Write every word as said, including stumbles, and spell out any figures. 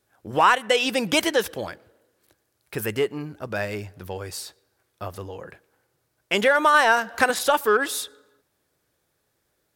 Why did they even get to this point? Because they didn't obey the voice of the Lord. And Jeremiah kind of suffers